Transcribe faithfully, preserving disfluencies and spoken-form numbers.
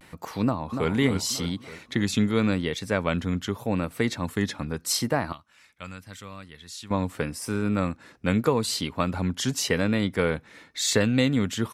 苦恼和练习。这个勋哥呢也是在完成之后呢非常非常的期待哈。然后呢他说也是希望粉丝呢能够喜欢他们之前的那个神 menu 之后